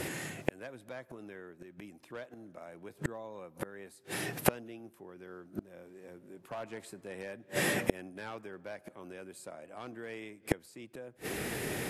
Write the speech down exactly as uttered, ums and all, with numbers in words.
And that was back when they're they're being threatened by withdrawal of various funding for their uh, projects that they had, and now they're back on the other side. Andre Kavsita